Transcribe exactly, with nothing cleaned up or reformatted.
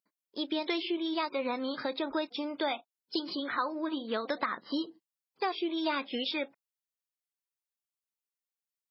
一边对叙利亚的人民和正规军队进行毫无理由的打击，让叙利亚局势